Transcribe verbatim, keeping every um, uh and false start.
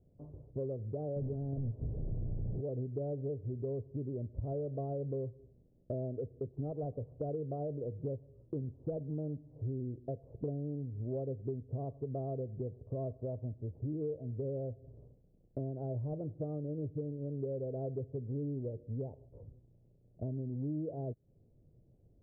full of diagrams. What he does is he goes through the entire Bible, and it's, it's not like a study Bible. It's just in segments. He explains what is being talked about. It gives cross-references here and there, and I haven't found anything in there that I disagree with yet. I mean, we as